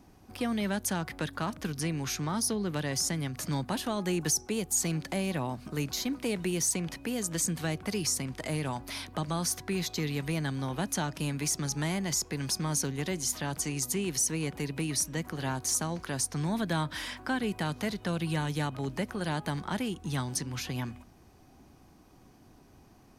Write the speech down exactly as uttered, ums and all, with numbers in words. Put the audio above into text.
Jaunie vecāki par katru dzimušu mazuli varēs saņemt no pašvaldības piecsimt eiro. Līdz šim tie bija simt piecdesmit vai trīssimt eiro. Pabalstu piešķir, ja vienam no vecākiem vismaz mēnesi pirms mazuļa reģistrācijas dzīves vieta ir bijusi deklarēta Saulkrastu novadā, kā arī tā teritorijā jābūt deklarētam arī jaundzimušajam.